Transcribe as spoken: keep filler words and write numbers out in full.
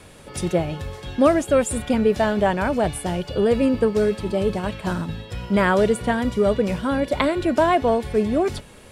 today. More resources can be found on our website, living the word today dot com. Now it is time to open your heart and your Bible for your